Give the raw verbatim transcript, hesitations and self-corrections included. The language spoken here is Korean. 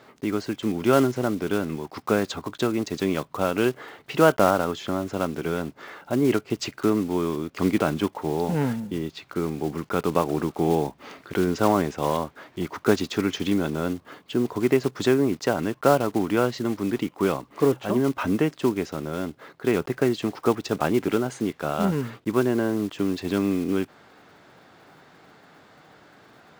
이것을 좀 우려하는 사람들은 뭐 국가의 적극적인 재정 역할을 필요하다라고 주장하는 사람들은 아니 이렇게 지금 뭐 경기도 안 좋고 음. 이 지금 뭐 물가도 막 오르고 그런 상황에서 이 국가 지출을 줄이면은 좀 거기에 대해서 부작용이 있지 않을까라고 우려하시는 분들이 있고요. 그렇죠. 아니면 반대쪽에서는 그래 여태까지 좀 국가 부채가 많이 늘어났으니까 음. 이번에는 좀 재정을